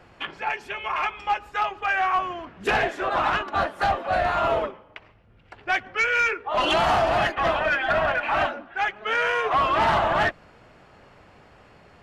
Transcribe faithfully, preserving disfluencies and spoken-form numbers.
جيش محمد سوف يعود. جيش محمد سوف يعود. تكبير. الله أكبر ولله الحمد. تكبير. الله أكبر.